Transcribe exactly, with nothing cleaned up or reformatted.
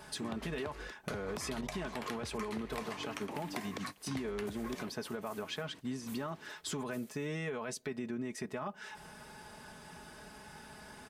Sous un T d'ailleurs, euh, c'est indiqué hein, quand on va sur le moteur de recherche de Quant, il y a des, des petits euh, onglets comme ça sous la barre de recherche qui disent bien souveraineté, euh, respect des données, et cetera.